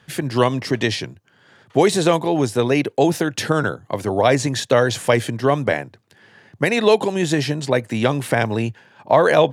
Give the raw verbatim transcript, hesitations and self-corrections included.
and drum tradition. Boyce's uncle was the late Other Turner of the Rising Stars Fife and Drum Band. Many local musicians, like the Young family, R L